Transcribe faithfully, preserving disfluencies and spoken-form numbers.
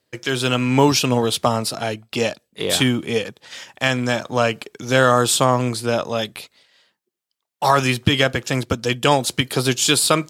Like there's an emotional response I get yeah. to it, and that like there are songs that like are these big epic things, but they don't, because it's just some